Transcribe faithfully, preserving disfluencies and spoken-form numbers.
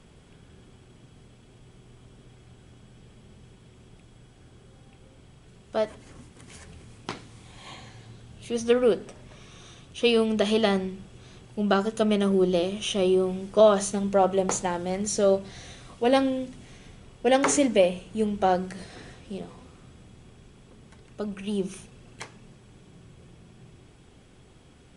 But, she was the root. Siya yung dahilan kung bakit kami nahuli. Siya yung cause ng problems namin. So, walang, walang silbi yung pag, you know, pag-grieve.